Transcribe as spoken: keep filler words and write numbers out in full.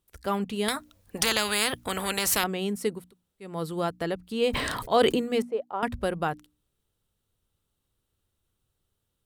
काउंटियाँ Delaware. उन्होंने सामीन से गुफ्तगू के मौज़ूआत तलब किए और इनमें से आठ पर बात की।